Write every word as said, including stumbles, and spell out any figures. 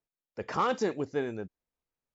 the content within the